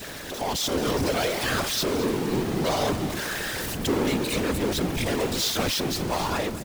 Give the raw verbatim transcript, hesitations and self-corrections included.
Also know that I absolutely love doing interviews and panel discussions live.